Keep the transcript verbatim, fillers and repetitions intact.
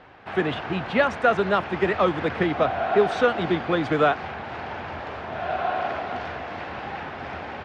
Finish. He just does enough to get it over the keeper. He'll certainly be pleased with that.